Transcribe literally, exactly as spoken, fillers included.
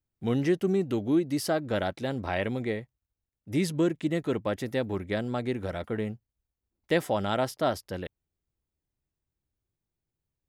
म्हणजे तुमी दोगूय दिसाक घरांतल्यान भायर मगे? दीसभर कितें करपाचें त्या भुरग्यान मागीर घरा कडेन? ते फोनार आसता आसतले.